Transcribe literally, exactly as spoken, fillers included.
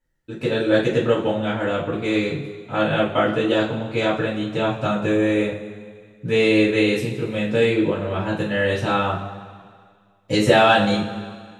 que, la que te propongas, ¿verdad? Porque a- aparte ya como que aprendiste bastante de, de, de ese instrumento y bueno, vas a tener esa, ese abanico